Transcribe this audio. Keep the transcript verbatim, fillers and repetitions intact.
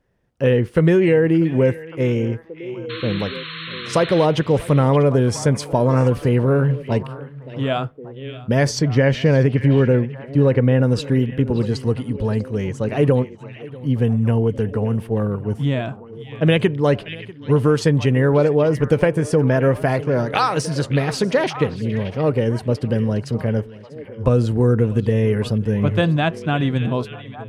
a familiarity with a and like psychological phenomena that has since fallen out of favor. Like, yeah, mass suggestion. I think if you were to do like a man on the street, people would just look at you blankly. It's like, I don't even know what they're going for with. Yeah. I mean, I could like reverse engineer what it was, but the fact that it's so matter of factly, like, ah, oh, this is just mass suggestion. And you're like, okay, this must have been like some kind of buzzword of the day or something. But then that's not even the most